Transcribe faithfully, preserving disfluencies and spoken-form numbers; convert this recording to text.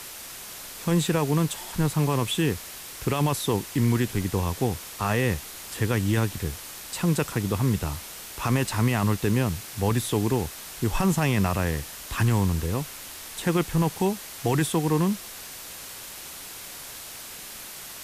현실하고는 전혀 상관없이 드라마 속 인물이 되기도 하고 아예 제가 이야기를 창작하기도 합니다. 밤에 잠이 안 올 때면 머릿속으로 이 환상의 나라에 다녀오는데요. 책을 펴놓고 머릿속으로는